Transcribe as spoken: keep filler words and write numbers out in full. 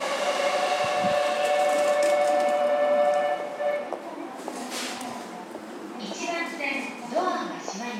いちばん線ドアが閉まります。